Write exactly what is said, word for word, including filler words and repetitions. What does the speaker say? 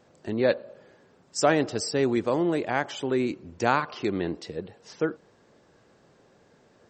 And yet, scientists say we've only actually documented thirteen